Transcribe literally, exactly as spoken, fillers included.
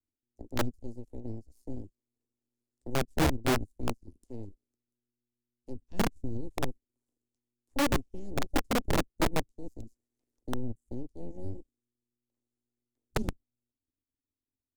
that makes easy for them to see. So they try to do the things they can. And actually, if you're pretty hand, they can take like bigger pieces than you would think usually.